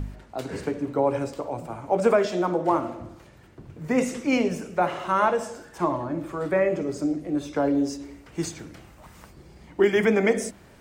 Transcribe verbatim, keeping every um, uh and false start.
uh, the perspective God has to offer. Observation number one. This is the hardest time for evangelism in Australia's history. We live in the midst